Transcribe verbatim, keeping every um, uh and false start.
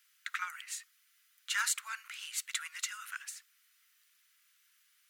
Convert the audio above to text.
Cloris, just one piece between the two of us.